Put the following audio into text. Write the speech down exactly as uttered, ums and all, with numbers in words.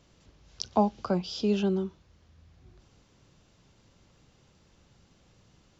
окко хижина